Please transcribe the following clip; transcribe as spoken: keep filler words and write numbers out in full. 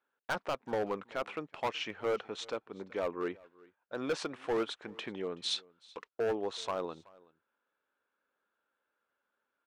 At that moment, Catherine thought she heard her step in the gallery, and listened for its continuance, but all was silent.